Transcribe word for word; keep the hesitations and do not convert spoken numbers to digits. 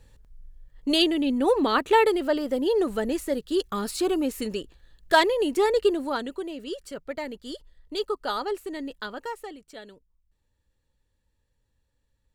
నేను నిన్ను మాట్లాడనివ్వలేదని నువ్వనేసరికి ఆశ్చర్యమేసింది, కానీ నిజానికి నువ్వు అనుకునేవి చెప్పటానికి నీకు కావలసినన్ని అవకాశాలిచ్చాను.